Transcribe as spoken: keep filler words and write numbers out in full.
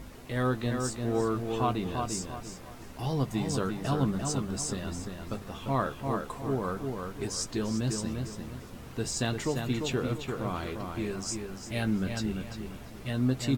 arrogance, or haughtiness. All of these are elements of the sin, but the heart or core is still missing. The central feature of pride is enmity. Enmity